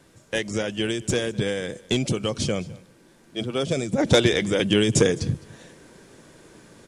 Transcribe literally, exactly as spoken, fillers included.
exaggerated uh, introduction. The introduction is actually exaggerated.